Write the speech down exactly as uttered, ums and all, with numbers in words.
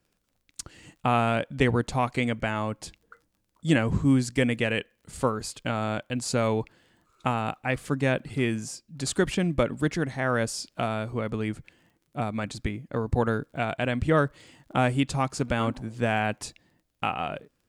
uh, they were talking about, you know, who's going to get it first. Uh, and so uh, I forget his description, but Richard Harris, uh, who I believe uh, might just be a reporter uh, at N P R, uh, he talks about that uh,